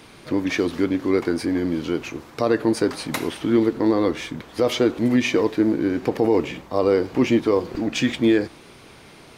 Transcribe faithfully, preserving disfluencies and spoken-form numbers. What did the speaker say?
Mówi się o zbiorniku retencyjnym w Miedrzeczu. Parę koncepcji było, studium wykonalności. Zawsze mówi się o tym po powodzi, ale później to ucichnie.